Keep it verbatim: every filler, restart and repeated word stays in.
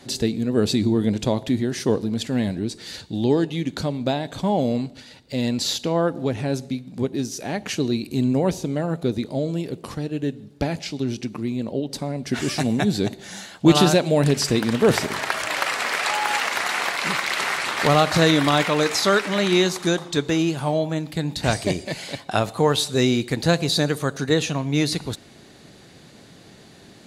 State University, who we're going to talk to here shortly, Mister Andrews, lured you to come back home and start what has be what is actually in North America the only accredited bachelor's degree in old-time traditional music, which well, is I, at Morehead State University. Well, I'll tell you, Michael, it certainly is good to be home in Kentucky. Of course, the Kentucky Center for Traditional Music was